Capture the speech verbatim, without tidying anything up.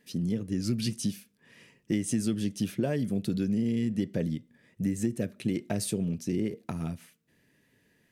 finir des objectifs. Et ces objectifs-là, ils vont te donner des paliers, des étapes clés à surmonter, à